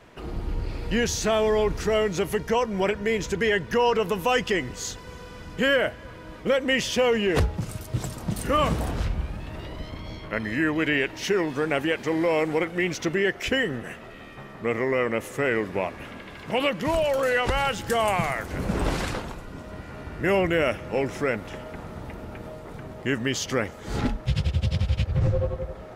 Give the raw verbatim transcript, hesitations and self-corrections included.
You sour old crones have forgotten what it means to be a god of the Vikings. Here, let me show you. And you idiot children have yet to learn what it means to be a king, let alone a failed one. For the glory of Asgard! Mjolnir, old friend, give me strength.